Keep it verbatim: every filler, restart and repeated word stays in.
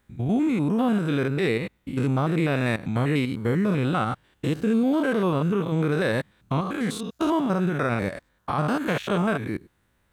பூமி உருவானதுலேருந்தே இது மாதிரியான மழை வெள்ளம் எல்லாம் எத்தனையோ தடவை வந்திருக்குங்கிறத மக்கள் சுத்தமாக மறந்துடுறாங்க. அதான் கஷ்டமா இருக்கு.